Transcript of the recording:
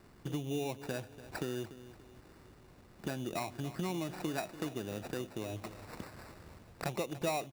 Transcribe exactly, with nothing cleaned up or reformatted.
the water to blend it off, and you can almost see that figure there straight away. I've got the dark